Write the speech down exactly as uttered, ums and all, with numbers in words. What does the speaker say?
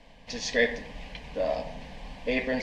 to scrape the, the aprons.